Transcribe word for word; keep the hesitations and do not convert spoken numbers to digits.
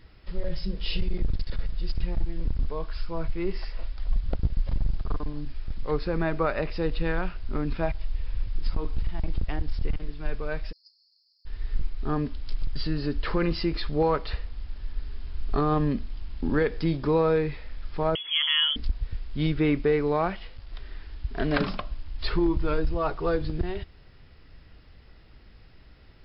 fluorescent tubes, just came in a box like this. Um, also made by Exoterra, or in fact, this whole tank and stand is made by Exoterra. Um, this is a twenty-six watt um, ReptiGlow five U V B light, and there's two of those light globes in there.